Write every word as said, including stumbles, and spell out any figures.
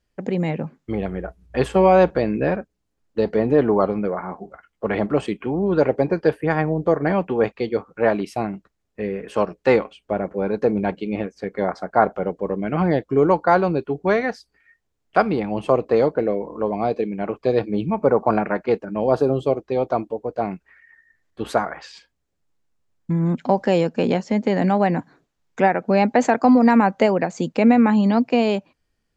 primero. Mira, mira, eso va a depender, depende del lugar donde vas a jugar. Por ejemplo, si tú de repente te fijas en un torneo, tú ves que ellos realizan eh, sorteos para poder determinar quién es el que va a sacar, pero por lo menos en el club local donde tú juegues, también un sorteo que lo, lo van a determinar ustedes mismos, pero con la raqueta. No va a ser un sorteo tampoco tan, tú sabes. Mm, ok, ok, ya se entiende. No, bueno, claro, voy a empezar como una amateur, así que me imagino que